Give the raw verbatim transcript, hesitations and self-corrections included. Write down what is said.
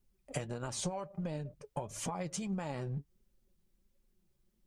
and an assortment of fighting men